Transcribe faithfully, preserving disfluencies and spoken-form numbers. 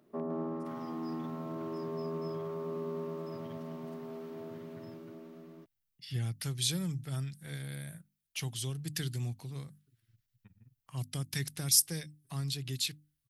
Ya tabii canım ben eee, çok zor bitirdim okulu. Hı hı. Hatta tek derste anca geçip